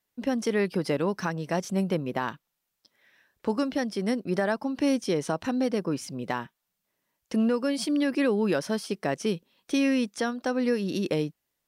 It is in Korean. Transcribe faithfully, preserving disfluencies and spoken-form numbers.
편지를 교재로 강의가 진행됩니다. 복음편지는 위다락 홈페이지에서 판매되고 있습니다. 등록은 십육 일 오후 여섯 시까지 투이 점 웨이이에이